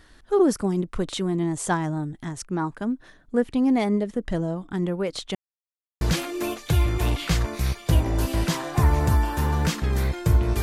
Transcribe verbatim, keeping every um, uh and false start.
"Who is going to put you in an asylum?" asked Malcolm, lifting an end of the pillow under which John